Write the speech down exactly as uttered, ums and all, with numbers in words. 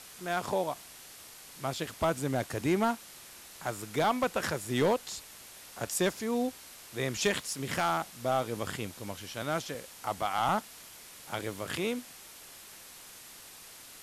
מאחורה. מה שאכפת זה מהקדימה, אז גם בתחזיות הצפי הוא להמשך צמיחה ברווחים. כלומר ששנה הבאה הרווחים